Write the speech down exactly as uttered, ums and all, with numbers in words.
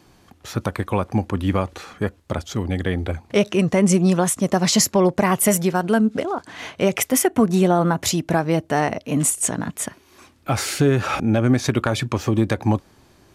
se tak jako letmo podívat, jak pracuju někde jinde. Jak intenzivní vlastně ta vaše spolupráce s divadlem byla? Jak jste se podílel na přípravě té inscenace? Asi nevím, jestli dokážu posoudit, jak moc